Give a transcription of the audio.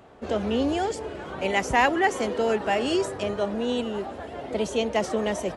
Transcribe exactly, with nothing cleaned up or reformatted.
Niños en las aulas en todo el país, en dos mil trescientas una escuelas.